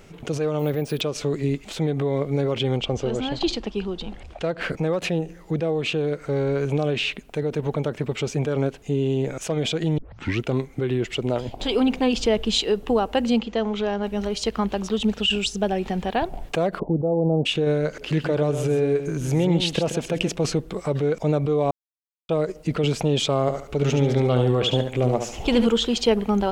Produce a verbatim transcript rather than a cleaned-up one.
To zajęło nam najwięcej czasu i w sumie było najbardziej męczące. Ale znaleźliście takich ludzi? Tak, najłatwiej udało się e, znaleźć tego typu kontakty poprzez internet i są jeszcze inni, którzy tam byli już przed nami. Czyli uniknęliście jakichś pułapek dzięki temu, że nawiązaliście kontakt z ludźmi, którzy już zbadali ten teren? Tak, udało nam się kilka razy zmienić trasę w taki sposób, aby ona była i korzystniejsza pod różnymi względami właśnie dla nas. Kiedy wyruszyliście, jak wyglądała